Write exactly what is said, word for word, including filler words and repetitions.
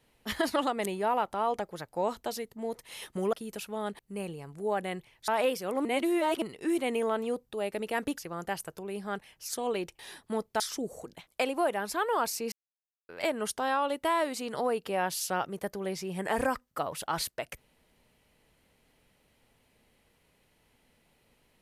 Sulla meni jalat alta, kun sä kohtasit mut. Mulla kiitos vaan neljän vuoden. Ei se ollut yhden illan juttu eikä mikään piksi, vaan tästä tuli ihan solid, mutta suhde. Eli voidaan sanoa siis, ennustaja oli täysin oikeassa, mitä tuli siihen rakkausaspektiin.